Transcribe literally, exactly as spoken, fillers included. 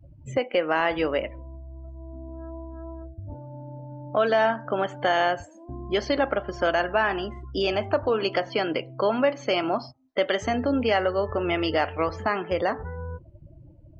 Dice que va a llover. Hola, ¿cómo estás? Yo soy la profesora Albanis y en esta publicación de Conversemos te presento un diálogo con mi amiga Rosángela